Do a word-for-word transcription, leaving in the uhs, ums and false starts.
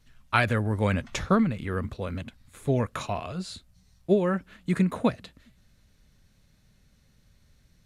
Either we're going to terminate your employment for cause, or you can quit.